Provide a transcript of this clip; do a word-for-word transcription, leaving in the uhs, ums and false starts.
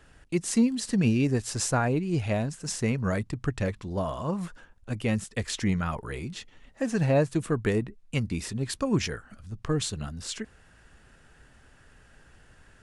It seems to me that society has the same right to protect love against extreme outrage as it has to forbid indecent exposure of the person on the street.